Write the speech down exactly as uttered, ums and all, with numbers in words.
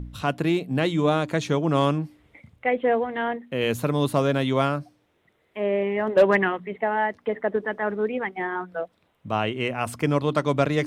Jatri, Naiua, kaixo egunon. Kaixo egunon. E, zer modu zaude, Naiua? E, ondo, bueno, pizka bat kezkatuta eta urduri, baina ondo. Bai, e, azken ordutako berriek